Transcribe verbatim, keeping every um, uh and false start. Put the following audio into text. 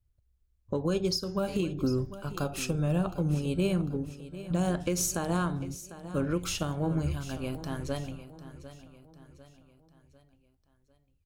obwegyese obw'ahaiguru akabushomera omu irembo Dar es Salaam orurikushangwa omu ihanga rya Tanzania.